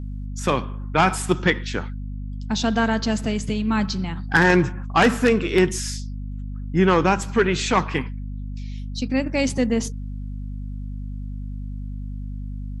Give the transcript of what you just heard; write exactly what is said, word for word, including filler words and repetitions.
So that's the picture. Așadar, aceasta este imaginea. And I think it's, you know, that's pretty shocking. Și cred că este destul